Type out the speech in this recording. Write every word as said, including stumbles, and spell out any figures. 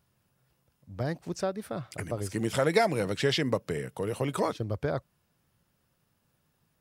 בהם קבוצה עדיפה. אני מסכים איתך לגמרי, אבל כשיש אמבפה, הכל יכול לקרות. אמבפה,